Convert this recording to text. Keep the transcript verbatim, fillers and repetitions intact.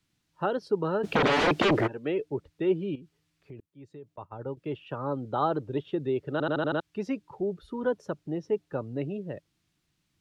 हर सुबह किराए के घर में उठते ही खिड़की से पहाड़ों के शानदार दृश्य देखना किसी खूबसूरत सपने से कम नहीं है।